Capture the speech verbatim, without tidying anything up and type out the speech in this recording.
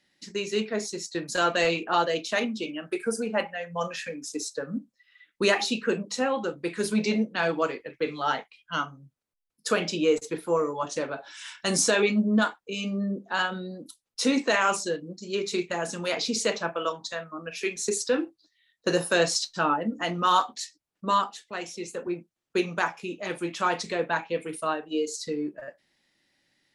to these ecosystems, are they are they changing? And because we had no monitoring system, we actually couldn't tell them, because we didn't know what it had been like um, twenty years before or whatever. And so in in um, two thousand, the year two thousand, we actually set up a long-term monitoring system for the first time, and marked marked places that we've been back every tried to go back every five years to. Uh,